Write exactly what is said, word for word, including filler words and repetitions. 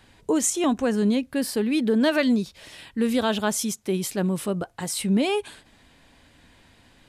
aussi empoisonné que celui de Navalny. Le virage raciste et islamophobe assumé.